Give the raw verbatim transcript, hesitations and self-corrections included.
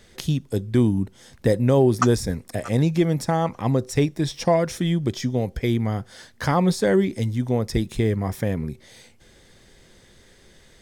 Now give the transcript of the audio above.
keep a dude that knows, listen, at any given time, I'm going to take this charge for you, but you're going to pay my commissary and you're going to take care of my family.